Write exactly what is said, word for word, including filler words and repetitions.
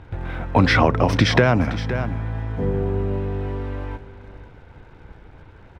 und schaut auf die Sterne.